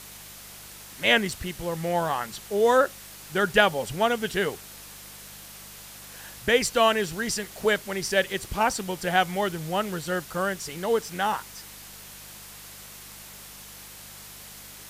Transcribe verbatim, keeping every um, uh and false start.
Man, these people are morons. Or they're devils. One of the two. Based on his recent quip when he said, it's possible to have more than one reserve currency. No, it's not.